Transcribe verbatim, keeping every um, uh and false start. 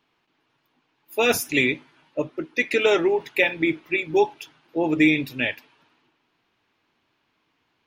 Firstly, a particular route can be pre-booked over the Internet.